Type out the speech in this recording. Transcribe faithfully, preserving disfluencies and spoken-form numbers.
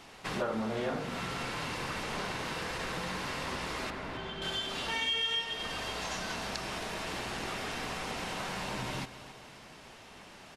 la armonía.